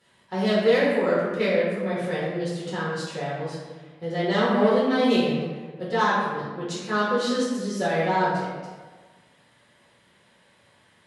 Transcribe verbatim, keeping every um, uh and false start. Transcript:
I have therefore prepared for my friend Mister Thomas Travels, and I now hold in my hand a document which accomplishes the desired object.